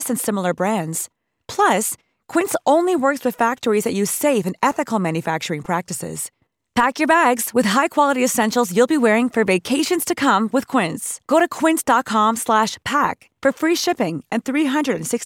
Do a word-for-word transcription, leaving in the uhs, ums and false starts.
and similar brands. Plus, Quince only works with factories that use safe and ethical manufacturing practices. Pack your bags with high-quality essentials you'll be wearing for vacations to come with Quince. Go to quince.com slash pack for free shipping and three sixty-five